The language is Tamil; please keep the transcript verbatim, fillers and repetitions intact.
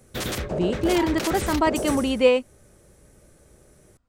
வீட்ல இருந்து கூட சம்பாதிக்க முடியுதே.